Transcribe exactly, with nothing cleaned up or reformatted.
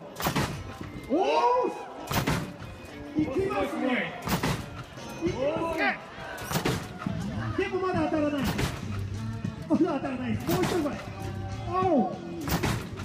오! 이기ますね。いきますね。でもまだ当たらない。まだ当たらない。もう一回。おう。